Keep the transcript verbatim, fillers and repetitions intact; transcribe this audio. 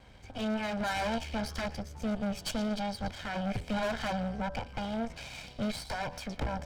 in your life, you'll start to see these changes with how you feel, how you look at things. You start to build